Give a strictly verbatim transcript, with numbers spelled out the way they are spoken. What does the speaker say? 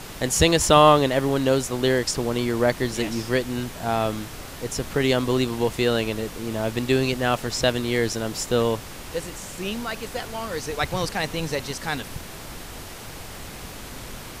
and sing a song and everyone knows the lyrics to one of your records yes. that you've written. Um, it's a pretty unbelievable feeling, and it, you know, I've been doing it now for seven years, and I'm still. Does it seem like it's that long, or is it like one of those kind of things that just kind of